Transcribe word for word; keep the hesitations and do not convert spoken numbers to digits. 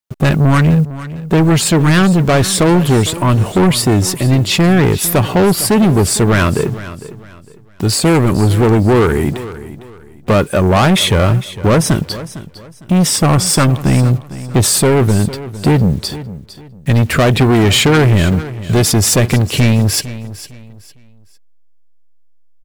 That morning, they were surrounded by soldiers on horses and in chariots. The whole city was surrounded. The servant was really worried, but Elisha wasn't. He saw something his servant didn't, and he tried to reassure him. This is Second Kings